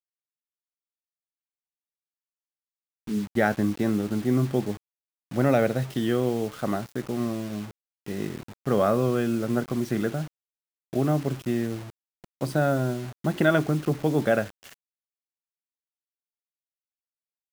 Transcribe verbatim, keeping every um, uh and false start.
Ya te entiendo, te entiendo un poco. Bueno, la verdad es que yo jamás he como eh, probado el andar con bicicleta. Uno, porque, o sea, más que nada la encuentro un poco cara.